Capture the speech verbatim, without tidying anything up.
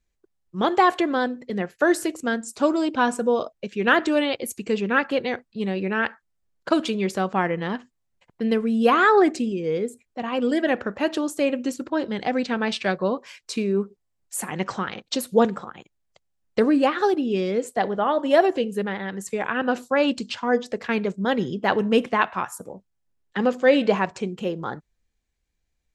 month after month in their first six months, totally possible. If you're not doing it, it's because you're not getting it, you know, you're not coaching yourself hard enough. Then the reality is that I live in a perpetual state of disappointment every time I struggle to sign a client, just one client. The reality is that with all the other things in my atmosphere, I'm afraid to charge the kind of money that would make that possible. I'm afraid to have ten K month.